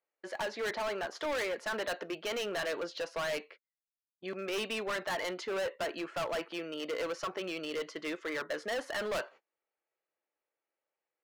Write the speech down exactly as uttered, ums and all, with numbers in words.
As you were telling that story, it sounded at the beginning that it was just like, you maybe weren't that into it, but you felt like you needed, it was something you needed to do for your business. And look,